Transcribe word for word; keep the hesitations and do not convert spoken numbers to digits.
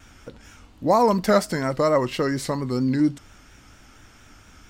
While I'm testing, I thought I would show you some of the new